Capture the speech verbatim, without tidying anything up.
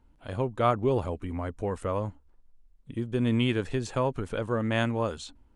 I hope God will help you, my poor fellow. You've been in need of His help if ever a man was.